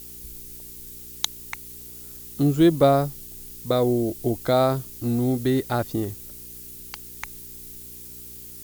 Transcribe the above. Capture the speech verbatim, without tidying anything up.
Nzwe ba ba o, o ka nu be afien.